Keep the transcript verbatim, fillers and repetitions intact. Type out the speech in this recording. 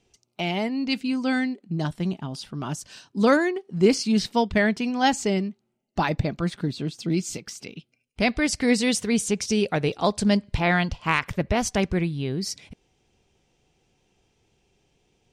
And if you learn nothing else from us, learn this useful parenting lesson by Pampers Cruisers three sixty. Pampers Cruisers three sixty are the ultimate parent hack, the best diaper to use.